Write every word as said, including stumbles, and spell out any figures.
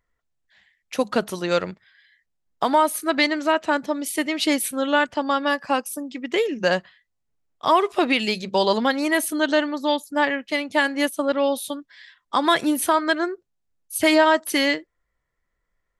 Çok katılıyorum. Ama aslında benim zaten tam istediğim şey sınırlar tamamen kalksın gibi değil de Avrupa Birliği gibi olalım. Hani yine sınırlarımız olsun, her ülkenin kendi yasaları olsun. Ama insanların seyahati,